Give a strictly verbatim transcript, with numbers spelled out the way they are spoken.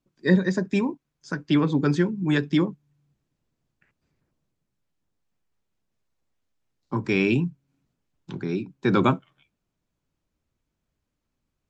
Es, es activo, es activa su canción, muy activa. Ok, ok, te toca.